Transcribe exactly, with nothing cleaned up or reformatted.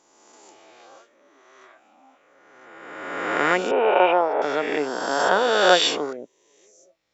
помоги пожалуйста записаться на свидание.